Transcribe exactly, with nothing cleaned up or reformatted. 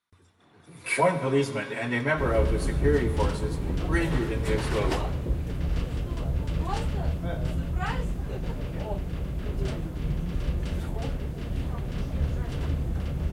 One policeman and a member of the security forces were injured in the explosion.